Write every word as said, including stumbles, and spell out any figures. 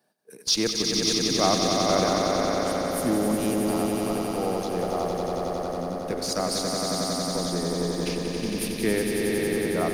cerco di partecipare a istituzioni, a cose, a interessarsi a cose scientifiche.